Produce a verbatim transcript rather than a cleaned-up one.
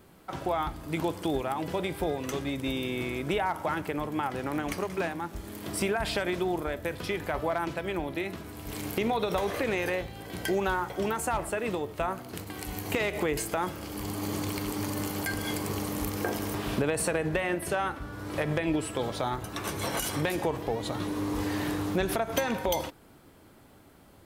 Acqua di cottura, un po' di fondo di, di, di acqua, anche normale, non è un problema. Si lascia ridurre per circa quaranta minuti in modo da ottenere una, una salsa ridotta che è questa. Deve essere densa e ben gustosa, ben corposa. Nel frattempo